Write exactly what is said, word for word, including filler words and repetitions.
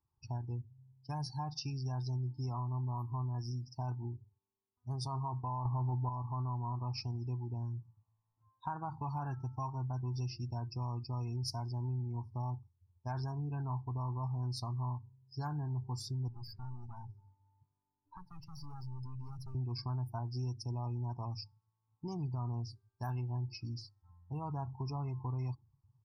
کرده که از هر چیز در زندگی آنان به آنها نزدیکتر بود. انسانها بارها و بارها نام آن را شنیده بودند. هر وقت و هر اتفاق بد و زشتی در جای جای این سرزمین می‌افتاد، در ضمیر ناخودآگاه انسانها ظن نخستین به دشمن می‌رفت. حتی کسی از وجودیت این دشمن فرضی اطلاعی نداشت. نمی‌دانست دقیقاً چیست و یا در کجای کره